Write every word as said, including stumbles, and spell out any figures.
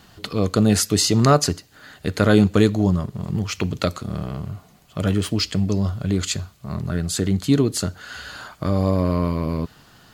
КНС сто семнадцать, это район полигона, ну, чтобы так радиослушателям было легче, наверное, сориентироваться.